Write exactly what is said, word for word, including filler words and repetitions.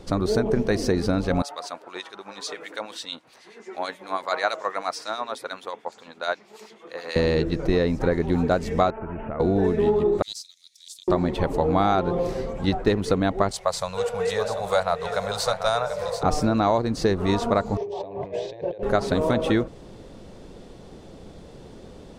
São dos cento e trinta e seis anos de emancipação política do município de Camusim, onde, numa variada programação, nós teremos a oportunidade é, de ter a entrega de unidades básicas de saúde, de totalmente reformada, de termos também a participação no último dia do governador Camilo Santana, assinando a ordem de serviço para a construção de um centro de educação infantil.